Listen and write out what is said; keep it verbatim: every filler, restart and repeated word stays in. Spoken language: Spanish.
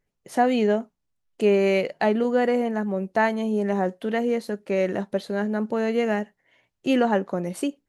He sabido que hay lugares en las montañas y en las alturas y eso que las personas no han podido llegar y los halcones sí.